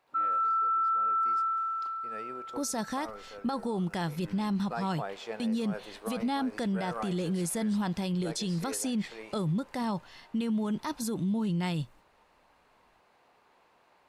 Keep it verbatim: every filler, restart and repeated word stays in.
Quốc gia khác, bao gồm cả Việt Nam học hỏi. Tuy nhiên, Việt Nam cần đạt tỷ lệ người dân hoàn thành liệu trình vaccine ở mức cao nếu muốn áp dụng mô hình này.